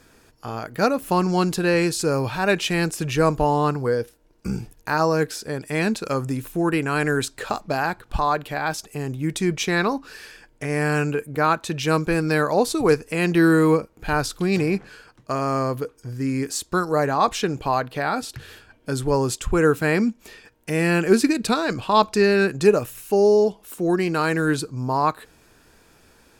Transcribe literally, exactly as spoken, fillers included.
Uh, got a fun one today, so had a chance to jump on with Alex and Ant of the forty-niners Cutback podcast and YouTube channel, and got to jump in there also with Andrew Pasquini of the Sprint Ride Option podcast, as well as Twitter fame. And it was a good time. Hopped in, did a full forty-niners mock